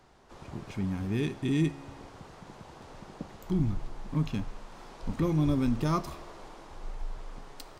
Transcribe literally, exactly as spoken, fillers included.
Je vais y arriver. Et... boum. Ok. Donc là, on en a vingt-quatre.